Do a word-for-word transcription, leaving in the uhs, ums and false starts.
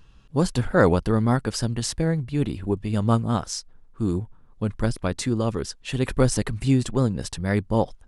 was to her what the remark of some despairing beauty would be among us, who, when pressed by two lovers, should express a confused willingness to marry both.